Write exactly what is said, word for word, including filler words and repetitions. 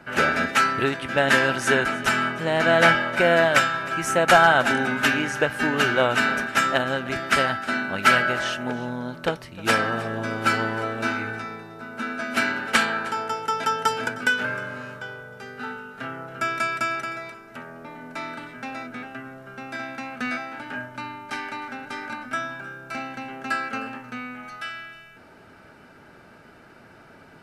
Rügyben őrzött levelekkel, hisze bábú vízbe fulladt, elvitte a jeges múltat, jaj.